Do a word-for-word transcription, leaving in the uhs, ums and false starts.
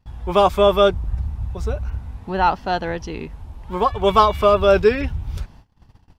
Without further... what's it? Without further ado. Without, without further ado.